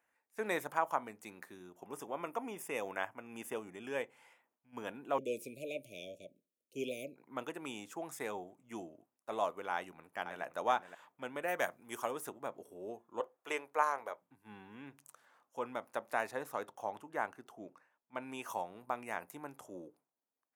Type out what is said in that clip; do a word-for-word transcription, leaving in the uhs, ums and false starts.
ซึ่งในสภาพความเป็นจริงคือผมรู้สึกว่ามันก็มีเซลล์นะมันมีเซลล์อยู่เรื่อยๆเหมือนเราเดินเซ็นทรัลลาดพร้าวครับคือร้านมันก็จะมีช่วงเซลล์อยู่ตลอดเวลาอยู่เหมือนกันนั่นแหละแต่ว่ามันไม่ได้แบบมีความรู้สึกว่าแบบโอ้โหรถเปรี้ยงปร้างแบบหืมคนแบบจับจ่ายใช้สอยของทุกอย่างคือถูกมันมีของบางอย่างที่มันถูก